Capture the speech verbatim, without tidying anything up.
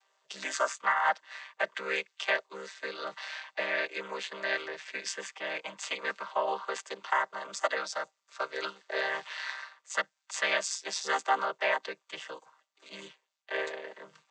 lige så snart, at du ikke kan udfylde øh, emotionelle, fysiske, intime behov hos din partner, så er det jo så farvel. Øh, så så jeg, jeg synes også, der er noget bæredygtighed i, øh,